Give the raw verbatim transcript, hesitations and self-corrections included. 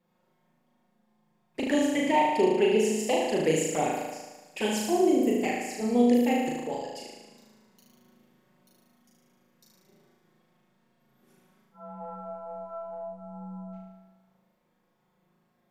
Because the type tool produces vector-based products, transforming the text will not affect the quality.